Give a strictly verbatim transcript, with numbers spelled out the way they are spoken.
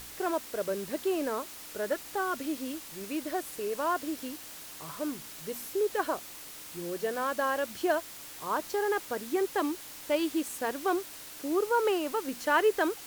क्रमप्रबन्धकेन प्रदत्ताभिः विविधसेवाभिः अहं विस्मितः। योजनादारभ्य आचरणपर्यन्तं तैः सर्वं पूर्वमेव विचारितम्